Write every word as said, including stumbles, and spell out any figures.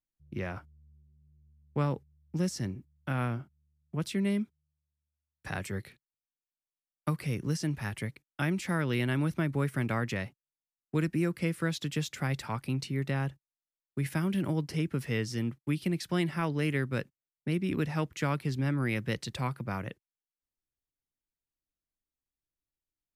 Yeah. Well, listen, uh, what's your name? Patrick. Okay, listen, Patrick. I'm Charlie and I'm with my boyfriend R J. Would it be okay for us to just try talking to your dad? We found an old tape of his and we can explain how later, but maybe it would help jog his memory a bit to talk about it.